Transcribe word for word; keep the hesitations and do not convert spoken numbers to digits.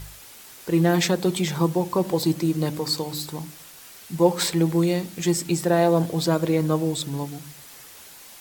Prináša totiž hlboko pozitívne posolstvo. Boh sľubuje, že s Izraelom uzavrie novú zmluvu.